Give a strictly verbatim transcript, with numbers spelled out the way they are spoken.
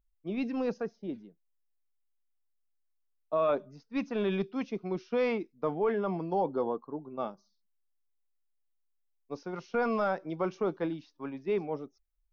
Невидимые соседи. Действительно, летучих мышей довольно много вокруг нас. Но совершенно небольшое количество людей может